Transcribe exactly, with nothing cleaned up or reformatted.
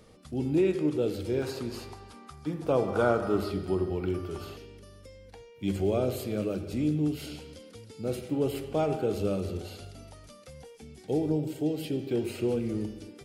o negro das vestes pintalgadas de borboletas, e voassem aladinos nas tuas parcas asas, ou não fosse o teu sonho